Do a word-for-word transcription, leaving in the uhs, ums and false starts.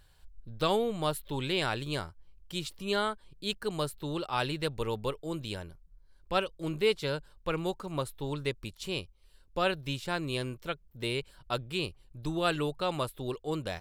द'ऊं मस्तूलें आह्‌लियां किश्तियाँ इक मस्तूल आह्‌ली दे बरोबर होंदियां न, पर उं'दे च प्रमुख मस्तूल दे पिच्छें, पर दिशा नियंत्रक दे अग्गें दूआ लौह्‌का मस्तूल होंदा ऐ।